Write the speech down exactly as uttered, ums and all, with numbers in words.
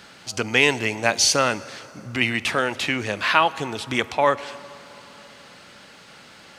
is demanding that son be returned to him. How can this be a part